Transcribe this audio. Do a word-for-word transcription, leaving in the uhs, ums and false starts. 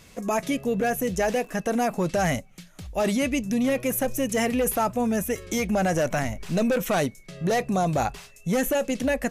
बाकी कोबरा से ज़्यादा खतरनाक होता है और ये भी दुनिया के सबसे जहरीले सांपों में से एक माना जाता है। Number five, black Mamba. यह सांप इतना